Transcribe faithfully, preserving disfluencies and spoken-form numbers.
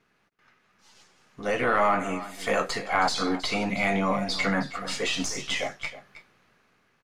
Later on he failed to pass a routine annual instrument proficiency check.